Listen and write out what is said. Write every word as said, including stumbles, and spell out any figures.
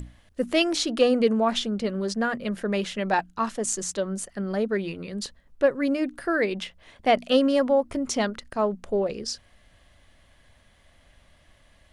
The thing she gained in Washington was not information about office systems and labor unions, but renewed courage, that amiable contempt called poise.